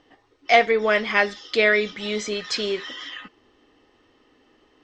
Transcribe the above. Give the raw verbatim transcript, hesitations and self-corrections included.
Everyone has Gary Busey teeth.